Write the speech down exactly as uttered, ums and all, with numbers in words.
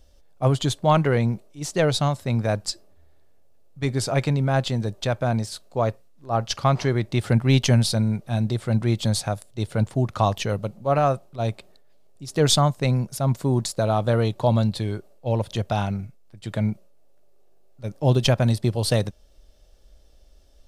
I was just wondering, is there something that, because I can imagine that Japan is quite large country with different regions, and, and different regions have different food culture, but what are like, is there something, some foods that are very common to all of Japan that you can, that all the Japanese people say that